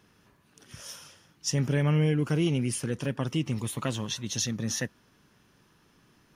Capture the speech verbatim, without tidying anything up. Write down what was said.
Sempre Emanuele Lucarini, viste le tre partite, in questo caso si dice sempre in sette